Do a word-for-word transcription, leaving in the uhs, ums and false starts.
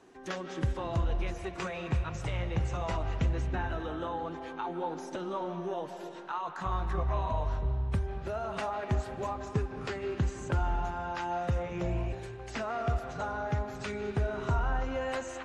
Don't you fall against the grain, I'm standing tall in this battle alone. I won't, the lone wolf, I'll conquer all. The hardest walks the greatest side. Tough climb.